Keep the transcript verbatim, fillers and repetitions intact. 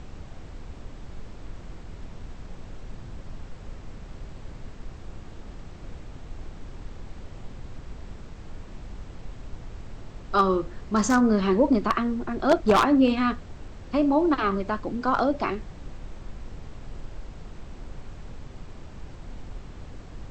Ừ, mà sao người Hàn Quốc người ta ăn ăn ớt giỏi ghê ha. Thấy món nào người ta cũng có ớt cả.